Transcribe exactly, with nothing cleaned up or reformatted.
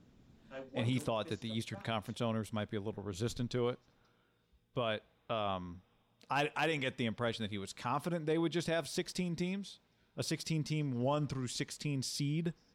and he thought that the Eastern Conference owners might be a little resistant to it. But um, I, I didn't get the impression that he was confident they would just have sixteen teams, a sixteen-team one through sixteen seed